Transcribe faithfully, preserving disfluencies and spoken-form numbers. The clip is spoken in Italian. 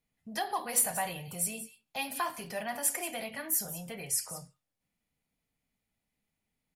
Dopo questa parentesi, è infatti tornata a scrivere canzoni in tedesco.